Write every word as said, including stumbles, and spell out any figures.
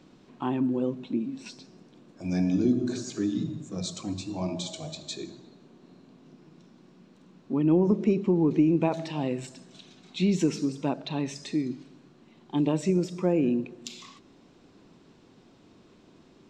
I am well pleased. And then Luke three, verse twenty-one to twenty-two. When all the people were being baptized, Jesus was baptized too. And as he was praying,